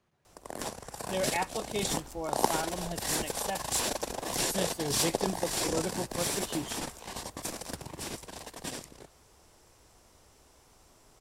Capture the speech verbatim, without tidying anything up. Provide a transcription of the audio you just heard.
Their application for asylum has been accepted, since they're victims of political persecution.